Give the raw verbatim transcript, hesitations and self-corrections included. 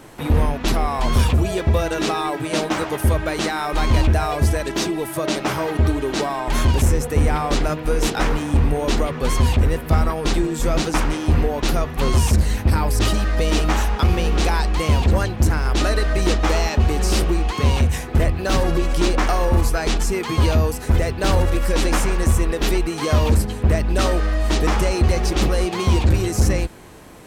You on call, we above the law, we don't give a fuck about y'all. I got dogs that'll chew a fucking hole through the wall. But since they all love us, I need more rubbers. And if I don't use rubbers, need more covers. Housekeeping, I mean goddamn one time, let it be a bad bitch sweeping. That know we get O's like Tibios. That know because they seen us in the videos. That know the day that you play me, it be the same.